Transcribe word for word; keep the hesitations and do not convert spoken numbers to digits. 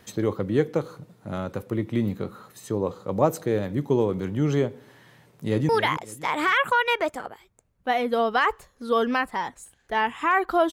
в четырех объектах. Это в поликлиниках в селах Аббатское, Викулово, Бердюжье и один... نور است در هر خانه بتابد و عداوت ظلمت است در هر کاش